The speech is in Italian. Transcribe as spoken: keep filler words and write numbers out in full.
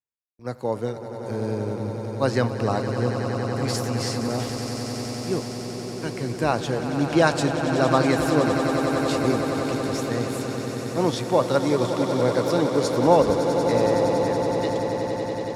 Una cover, ehm, quasi unplugged, tristissima. Io, per carità, cioè, mi piace la variazione, accidenti, che tristezza. Ma non si può tradire lo spirito di una canzone in questo modo. Eh,